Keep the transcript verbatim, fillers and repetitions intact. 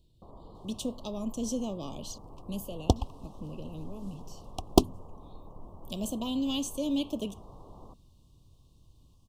birçok avantajı da var. Mesela aklına gelen var mı hiç? Ya mesela ben üniversiteye Amerika'da gittim.